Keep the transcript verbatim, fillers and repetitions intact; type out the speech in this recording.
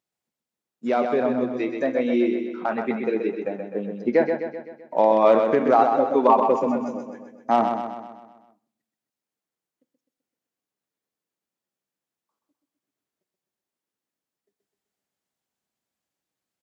या फिर हम लोग देखते हैं कहीं ये खाने पीने के लिए देखते हैं कहीं, ठीक है, और फिर रात तक तो वापस हम हाँ